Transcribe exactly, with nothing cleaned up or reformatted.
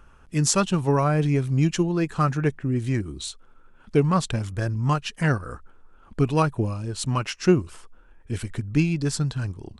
In such a variety of mutually contradictory views, there must have been much error, but likewise much truth, if it could be disentangled.